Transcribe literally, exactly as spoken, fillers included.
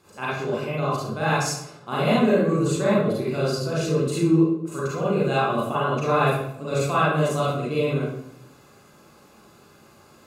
actual handoffs and backs, I am going to move the scrambles because, especially with two for twenty of that on the final drive, when there's five minutes left in the game,